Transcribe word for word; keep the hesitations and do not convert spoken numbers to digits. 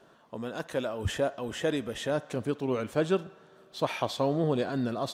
ومن أكل أو أو شرب شاكا في طلوع الفجر صح صومه، لأن الأصل